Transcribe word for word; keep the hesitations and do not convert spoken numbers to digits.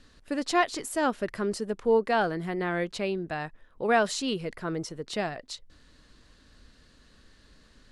For the church itself had come to the poor girl in her narrow chamber, or else she had come into the church.